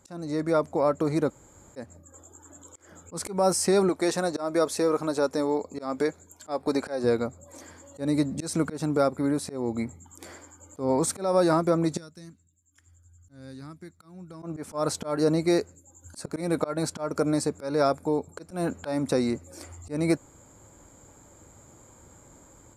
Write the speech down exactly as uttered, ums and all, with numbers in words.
ये भी आपको ऑटो ही रख है। उसके बाद सेव लोकेशन है, जहाँ भी आप सेव रखना चाहते हैं वो यहाँ पे आपको दिखाया जाएगा, यानी कि जिस लोकेशन पे आपकी वीडियो सेव होगी। तो उसके अलावा यहाँ पे हम नीचे आते हैं, यहाँ पे काउंट डाउन बिफोर स्टार्ट, यानी कि स्क्रीन रिकॉर्डिंग स्टार्ट करने से पहले आपको कितने टाइम चाहिए, यानी कि